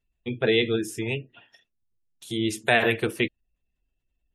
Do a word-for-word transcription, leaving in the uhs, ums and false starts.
empregos, assim, que esperam que eu fique